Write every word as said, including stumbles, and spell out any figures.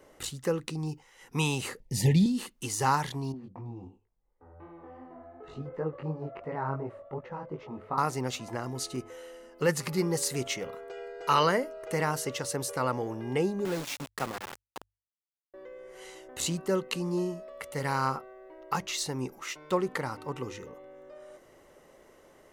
přítelkyni mých zlých i zářných dní. Přítelkyni, která mi v počáteční fázi naší známosti leckdy nesvědčila, ale která se časem stala mou nejmilejší kamarádkou. Přítelkyni, která, ač jsem ji už tolikrát odložil,